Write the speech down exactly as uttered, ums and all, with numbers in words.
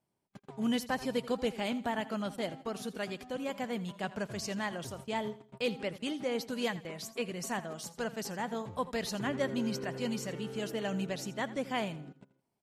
Un espacio de COPE Jaén para conocer, por su trayectoria académica, profesional o social, el perfil de estudiantes, egresados, profesorado o personal de Administración y Servicios de la Universidad de Jaén.